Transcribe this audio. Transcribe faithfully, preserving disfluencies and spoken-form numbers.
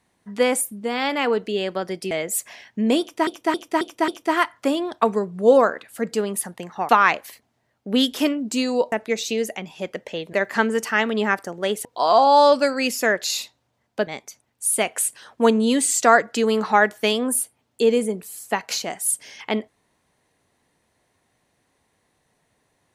this, then I would be able to do this. Make that, make that, make that, make that thing a reward for doing something hard. Five, we can do up your shoes and hit the pavement. There comes a time when you have to lace all the research. But six, when you start doing hard things, it is infectious. And